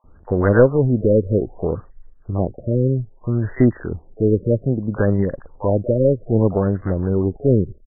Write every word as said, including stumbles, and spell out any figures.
But whatever he dared hope for, from that time from the future, there was nothing to be done yet, while Giles Winterbourne's memory was clean.